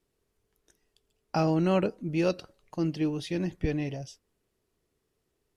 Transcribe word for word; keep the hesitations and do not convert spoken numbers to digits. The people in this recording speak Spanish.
A honor Biot Contribuciones Pioneras.